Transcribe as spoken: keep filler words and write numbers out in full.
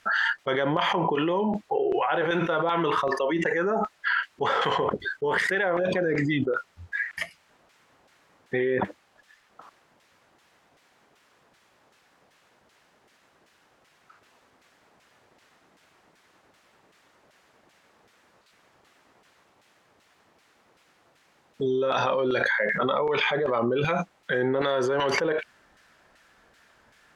بجمعهم كلهم وعارف انت بعمل خلطبيطه كده واخترع مكنه جديده. ايه لا هقول لك حاجه، انا اول حاجه بعملها ان انا زي ما قلت لك